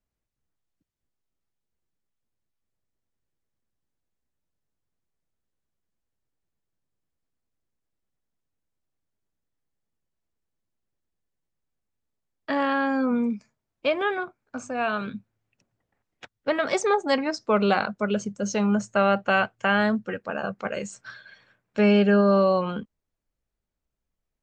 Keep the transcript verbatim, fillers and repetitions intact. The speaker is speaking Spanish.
Ah, eh, no, no, o sea, bueno, es más nervios por la, por la situación, no estaba ta- tan preparada para eso, pero